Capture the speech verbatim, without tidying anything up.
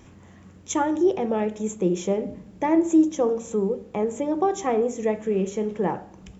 Changi M R T Station Tan Si Chong Su and Singapore Chinese Recreation Club